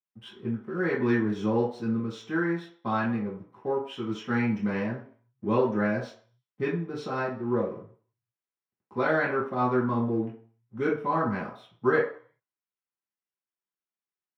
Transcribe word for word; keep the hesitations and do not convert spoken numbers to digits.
invariably results in the mysterious finding of the corpse of a strange man, well dressed, hidden beside the road. Clara and her father mumbled, "Good farmhouse. Brick."